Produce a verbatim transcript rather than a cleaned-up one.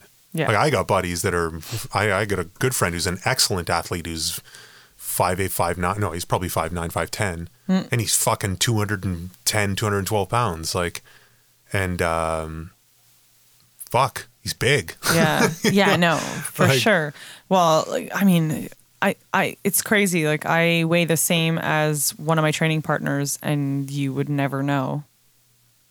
Yeah. Like I got buddies that are, I, I got a good friend who's an excellent athlete who's five eight, five nine, no, he's probably five nine, five ten, mm. and he's fucking two hundred ten, two hundred twelve pounds. Like, and, um, fuck, he's big. Yeah. Yeah, no, for like, sure. Well, like, I mean, I, I, it's crazy. Like I weigh the same as one of my training partners and you would never know.